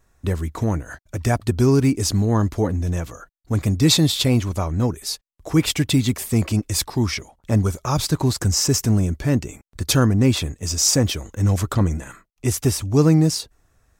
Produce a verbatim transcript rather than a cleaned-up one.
At every corner, adaptability is more important than ever. When conditions change without notice, quick strategic thinking is crucial. And with obstacles consistently impending, determination is essential in overcoming them. It's this willingness